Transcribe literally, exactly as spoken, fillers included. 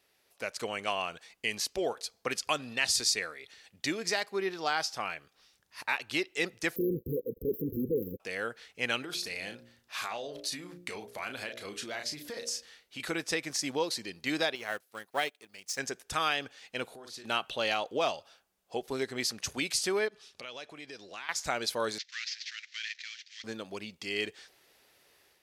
that's going on in sports, but it's unnecessary. Do exactly what he did last time. Get different people out there and understand how to go find a head coach who actually fits. He could have taken Steve Wilkes. He didn't do that. He hired Frank Reich. It made sense at the time, and of course, did not play out well. Hopefully, there can be some tweaks to it, but I like what he did last time as far as his process trying to find a head coach more than what he did